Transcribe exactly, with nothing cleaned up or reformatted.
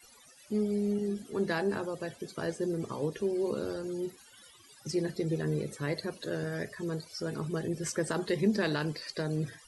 Hm, und dann aber beispielsweise mit dem Auto, ähm, also je nachdem, wie lange ihr Zeit habt, äh, kann man sozusagen auch mal in das gesamte Hinterland dann